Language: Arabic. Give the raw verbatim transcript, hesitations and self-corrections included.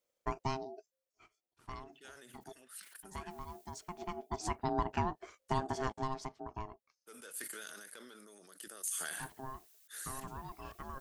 تصدق فكرة، أنا أكمل نوم أكيد هصحى.